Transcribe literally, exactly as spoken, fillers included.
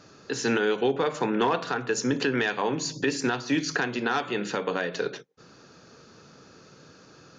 ist in Europa vom Nordrand des Mittelmeerraums bis nach Südskandinavien verbreitet.